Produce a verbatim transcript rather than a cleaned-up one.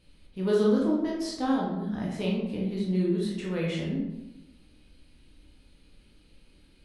He was a little bit stunned, I think, in his new situation.